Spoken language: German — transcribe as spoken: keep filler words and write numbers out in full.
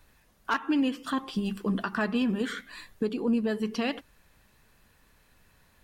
Administrativ und akademisch wird die Universität